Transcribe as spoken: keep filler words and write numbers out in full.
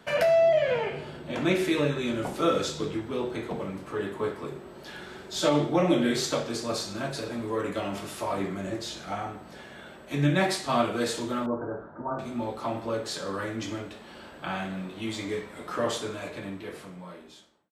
It may feel alien at first, but you will pick up on it pretty quickly. So what I'm going to do is stop this lesson there, because I think we've already gone on for five minutes. Um, in the next part of this, we're going to look at a slightly more complex arrangement and using it across the neck and in different ways.